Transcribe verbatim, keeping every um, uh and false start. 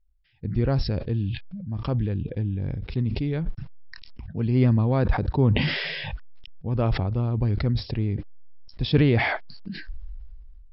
الدراسة ما قبل الكلينيكية، واللي هي مواد حتكون وظائف أعضاء، بايوكيمستري، تشريح،